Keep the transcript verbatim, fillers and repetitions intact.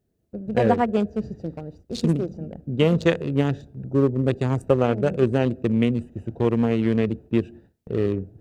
Bir de Evet. daha genç yaş için konuştuk. İkisi Şimdi için de. genç ya yaş grubundaki hastalarda Evet. özellikle menisküsü korumaya yönelik bir, eee